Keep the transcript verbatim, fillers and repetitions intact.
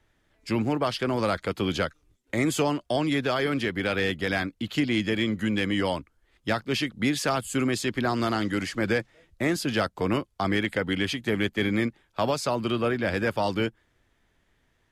Cumhurbaşkanı olarak katılacak. En son on yedi ay önce bir araya gelen iki liderin gündemi yoğun. Yaklaşık bir saat sürmesi planlanan görüşmede en sıcak konu Amerika Birleşik Devletleri'nin hava saldırılarıyla hedef aldığı